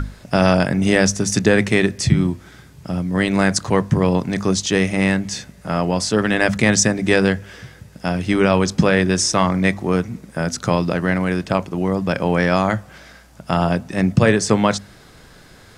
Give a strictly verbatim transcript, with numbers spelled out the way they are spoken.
uh, and he asked us to dedicate it to uh, Marine Lance Corporal Nicholas J. Hand. Uh, while serving in Afghanistan together, uh, he would always play this song, Nick would. Uh, it's called I Ran Away to the Top of the World by O A R, uh, and played it so much